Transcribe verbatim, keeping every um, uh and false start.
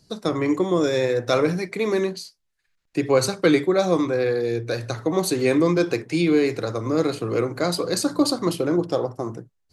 también como de, tal vez de crímenes, tipo esas películas donde te estás como siguiendo a un detective y tratando de resolver un caso. Esas cosas me suelen gustar bastante.